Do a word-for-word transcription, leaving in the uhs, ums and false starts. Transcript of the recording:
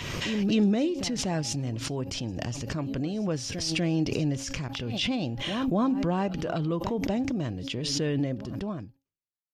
In May two thousand fourteen, as the company was strained in its capital chain, one bribed a local bank manager surnamed Duan.